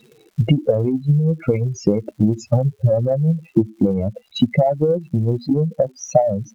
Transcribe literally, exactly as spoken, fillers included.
The original train set is on permanent display at Chicago's Museum of Science